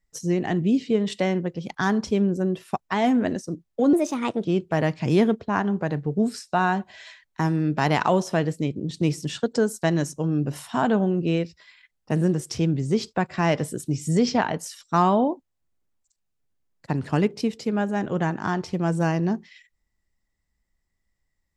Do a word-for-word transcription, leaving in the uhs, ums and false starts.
zu sehen, an wie vielen Stellen wirklich Ahnthemen sind, vor allem wenn es um Unsicherheiten geht bei der Karriereplanung, bei der Berufswahl, ähm, bei der Auswahl des nächsten Schrittes, wenn es um Beförderung geht, dann sind es Themen wie Sichtbarkeit. Es ist nicht sicher als Frau, kann ein Kollektivthema sein oder ein Ahnthema sein, ne?